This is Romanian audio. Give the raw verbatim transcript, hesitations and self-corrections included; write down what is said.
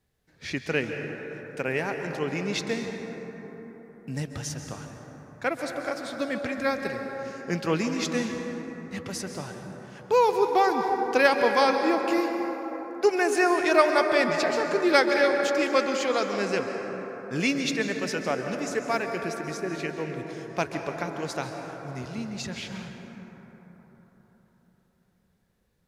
Și trei, trăia într-o liniște nepăsătoare. Care a fost păcatul Sodomei, printre altele? Într-o liniște nepăsătoare. Bă, a avut bani, trăia pe val, e ok. Dumnezeu era un apendice, așa când e la greu, știi, mă duc și eu la Dumnezeu. Liniște nepăsătoare. Nu vi se pare că peste bisericile Domnului parcă e păcatul ăsta unei liniște așa?